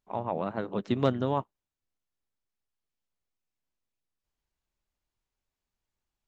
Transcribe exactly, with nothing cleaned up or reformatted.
Ông học ở thành phố Hồ Chí Minh đúng không?